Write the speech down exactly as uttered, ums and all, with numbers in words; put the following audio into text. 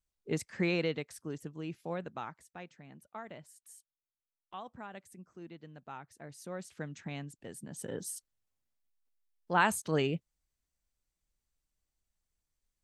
is created exclusively for the box by trans artists. All products included in the box are sourced from trans businesses. Lastly,